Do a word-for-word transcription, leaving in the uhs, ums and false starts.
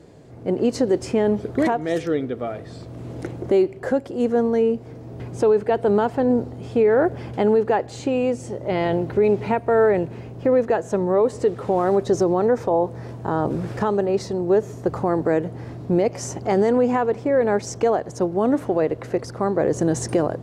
In each of the tin it's a great cups, measuring device. They cook evenly. So we've got the muffin here, and we've got cheese and green pepper, and here we've got some roasted corn, which is a wonderful um, combination with the cornbread mix. And then we have it here in our skillet. It's a wonderful way to fix cornbread, is in a skillet.